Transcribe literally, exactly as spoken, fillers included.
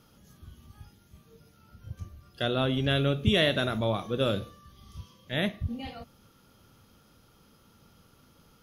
Kalau Ina Noti ayah tak nak bawa, betul? Eh?